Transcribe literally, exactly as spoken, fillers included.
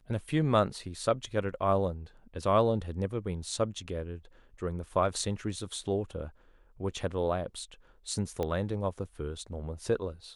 In a few months he subjugated Ireland, as Ireland had never been subjugated during the five centuries of slaughter which had elapsed since the landing of the first Norman settlers.